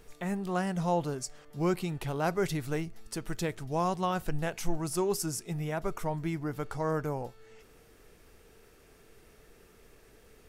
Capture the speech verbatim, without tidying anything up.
and landholders, working collaboratively to protect wildlife and natural resources in the Abercrombie River Corridor.